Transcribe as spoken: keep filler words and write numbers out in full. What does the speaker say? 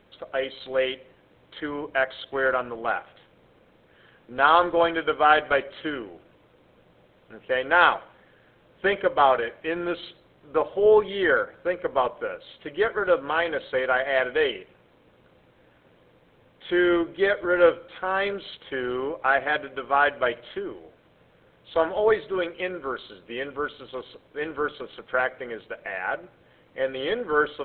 to isolate two x squared on the left. Now I'm going to divide by two. Okay, now, think about it. In this, the whole year, think about this. To get rid of minus eight, I added eight. To get rid of times two, I had to divide by two. So I'm always doing inverses. The inverse of, the inverse of subtracting is to add, and the inverse of